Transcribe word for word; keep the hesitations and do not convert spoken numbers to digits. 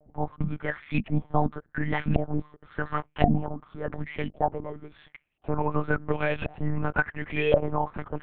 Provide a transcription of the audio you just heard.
Pour diverses constantes que l'armée russe sera anéantie à Bruxelles par Belavich. Selon Joseph Borrell, si une attaque nucléaire est lancée contre